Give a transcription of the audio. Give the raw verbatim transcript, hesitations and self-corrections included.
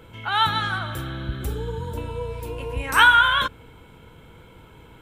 Oh, if you are